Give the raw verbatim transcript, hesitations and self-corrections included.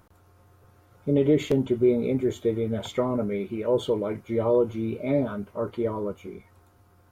In addition to being interested in astronomy, he also liked geology and archaeology.